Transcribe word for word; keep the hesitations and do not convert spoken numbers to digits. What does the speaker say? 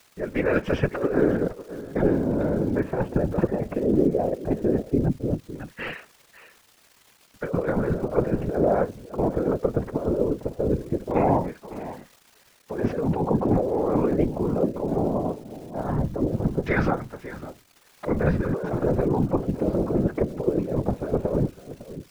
Y al final ese tipo de, de desastre para que llega a ese destino. Pero obviamente no puedes hablar como que la plataforma de vuelta a decir como puede ser un poco como ridículo, como precioso, precioso. En vez de hacer un poquito de cosas que podrían pasar, ¿sabes?